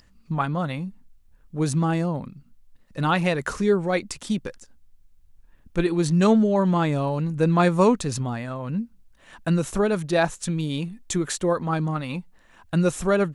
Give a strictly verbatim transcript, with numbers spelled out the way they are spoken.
my money was my own, and I had a clear right to keep it. But it was no more my own than my vote is my own, and the threat of death to me to extort my money, and the threat of